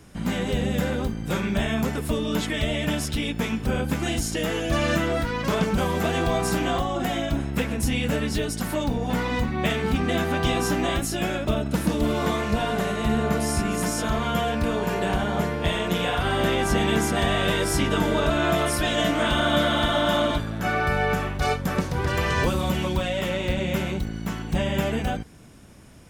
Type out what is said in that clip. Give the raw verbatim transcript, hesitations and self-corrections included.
The man with the foolish grin is keeping perfectly still, but nobody wants to know him. They can see that he's just a fool, and he never gives an answer. But the fool on the hill sees the sun going down, and the eyes in his head see the world spinning round. Well, on the way, heading up